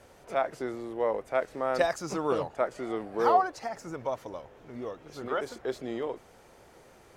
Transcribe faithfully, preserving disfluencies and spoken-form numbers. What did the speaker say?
Taxes as well. Tax man. Taxes are real. Taxes are real. How are the taxes in Buffalo, New York? It's, it's, it's New York.